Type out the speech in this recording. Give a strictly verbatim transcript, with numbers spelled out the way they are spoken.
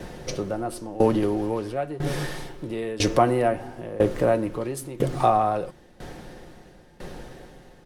Što danas smo ovdje u ovoj zgradi gdje je županija krajnji korisnik, a